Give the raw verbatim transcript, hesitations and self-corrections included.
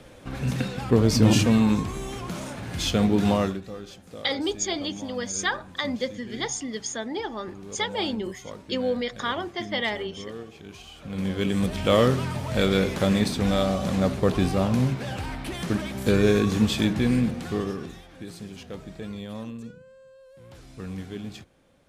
Profession shumë shembull marr lojtarë shqiptarë. المثال نوسع عند تبلس اللبسة النظام تماينوث إيو مقارن تفراريث. Në nivelin më të lartë edhe ka nisur nga nga Partizani edhe Gjimshitin për pjesën që është kapiteni jon për nivelin që